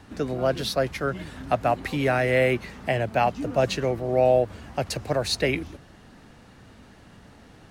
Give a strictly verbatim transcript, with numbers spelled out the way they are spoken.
to the legislature about P I A and about the budget overall uh, to put our state